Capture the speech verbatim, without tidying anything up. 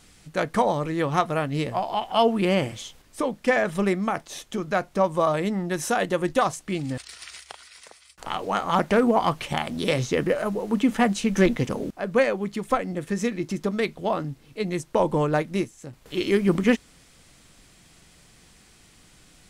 The car you have around here. Oh, oh yes. So carefully matched to that over in the side of a dustbin. Uh, well, I'll do what I can, yes. Uh, would you fancy a drink at all? Uh, where would you find the facilities to make one in this bog hole like this? You, you just...